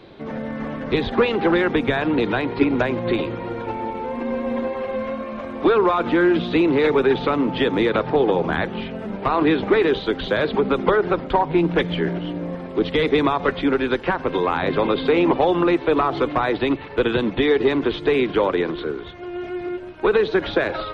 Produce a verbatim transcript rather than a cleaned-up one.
His screen career began in nineteen nineteen. Will Rogers, seen here with his son Jimmy at a polo match, found his greatest success with the birth of talking pictures, which gave him opportunity to capitalize on the same homely philosophizing that had endeared him to stage audiences. With his success,